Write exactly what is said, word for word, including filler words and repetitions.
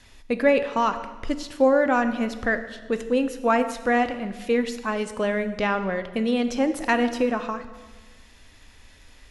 A great hawk pitched forward on his perch, with wings widespread and fierce eyes glaring downward, in the intense attitude a hawk